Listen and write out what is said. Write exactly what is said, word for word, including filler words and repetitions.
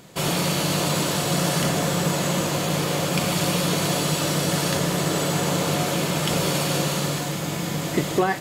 It's black